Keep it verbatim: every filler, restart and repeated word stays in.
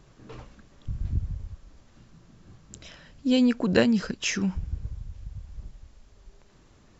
я никуда не хочу